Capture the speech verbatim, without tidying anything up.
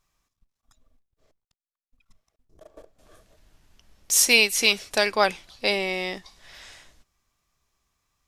Sí, sí, tal cual. Eh,